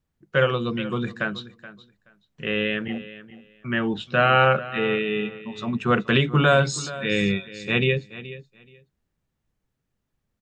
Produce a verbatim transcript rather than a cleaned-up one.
pero los domingos descanso. Eh, me gusta, eh, me gusta mucho ver películas, eh, series.